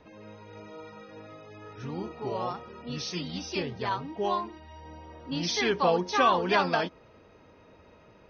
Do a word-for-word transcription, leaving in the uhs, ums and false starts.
如果你是一线阳光，你是否照亮了